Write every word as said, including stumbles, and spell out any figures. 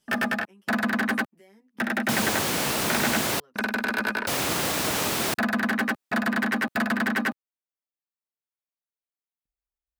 and carrots. Then